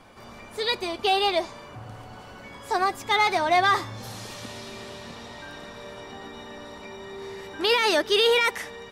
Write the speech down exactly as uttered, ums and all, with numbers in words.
全て受け入れる。その力で俺は未来を切り開く。